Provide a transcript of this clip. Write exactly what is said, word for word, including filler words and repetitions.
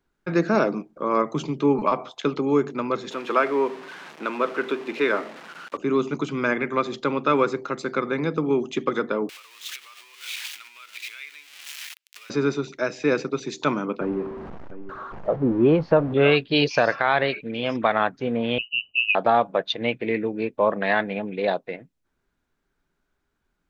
देखा है अ, कुछ न तो आजकल तो वो एक नंबर सिस्टम चला है कि वो नंबर प्लेट तो दिखेगा और फिर उसमें कुछ मैग्नेट वाला सिस्टम होता है, वैसे खट से कर देंगे तो वो चिपक जाता है ऊपर, उसके बाद वो नंबर दिखेगा ही नहीं। ऐसे ऐसे ऐसे ऐसे तो सिस्टम है, बताइए बताइए। अब ये सब जो है कि सरकार एक नियम बनाती नहीं है, ज्यादा बचने के लिए लोग एक और नया नियम ले आते हैं।